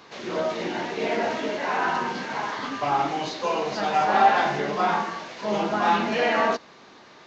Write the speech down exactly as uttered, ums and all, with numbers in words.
Vamos todos a alabar a Jehová, compañeros.